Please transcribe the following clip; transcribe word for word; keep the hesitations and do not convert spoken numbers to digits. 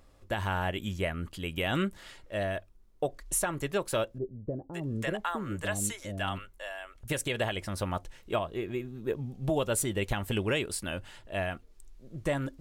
det här egentligen. Eh, och samtidigt också den andra, den andra sidan, sidan eh, för jag skrev det här liksom som att ja, båda sidor kan förlora just nu. Eh, den